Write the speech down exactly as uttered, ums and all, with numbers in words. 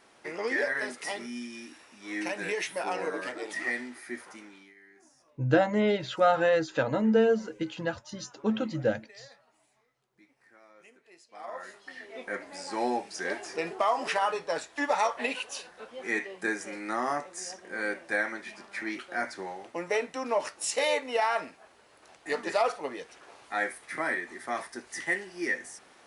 Danny Suarez Fernandez est une artiste autodidacte. Den Baum schadet das überhaupt nicht. It does not uh, damage the tree at all. Und wenn du noch zehn Jahren, ich habe das ausprobiert. I've tried it. If after ten years